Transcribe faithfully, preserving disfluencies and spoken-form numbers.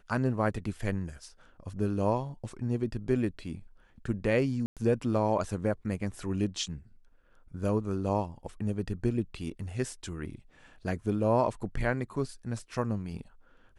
uninvited defenders of the law of inevitability today use that law as a weapon against religion, though the law of inevitability in history, like the law of Copernicus in astronomy,